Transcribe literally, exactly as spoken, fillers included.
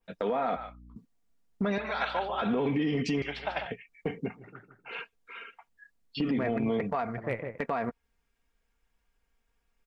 แต่ว่าไม่งั้นก็อาจเขาอาจดวงดีจริงๆก็ได้คิดอีกมุมนึงแต่ก่อนไม่เคยแต่ก่อน